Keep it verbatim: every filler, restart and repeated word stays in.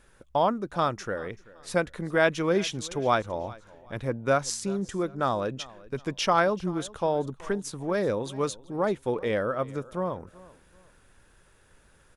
on the contrary, sent congratulations to Whitehall, and had thus seemed to acknowledge that the child who was called Prince of Wales was rightful heir of the throne.